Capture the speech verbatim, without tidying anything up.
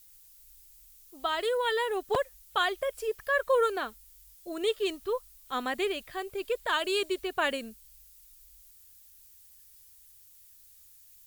বাড়িওয়ালার ওপর পাল্টা চিৎকার কোরো না। উনি কিন্তু আমাদের এখান থেকে তাড়িয়ে দিতে পারেন।